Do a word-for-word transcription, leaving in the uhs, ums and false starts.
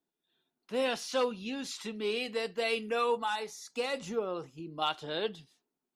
"They're so used to me that they know my schedule," he muttered.